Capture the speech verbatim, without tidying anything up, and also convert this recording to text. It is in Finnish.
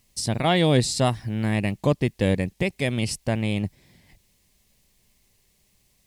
rajoissa näiden kotitöiden tekemistä, niin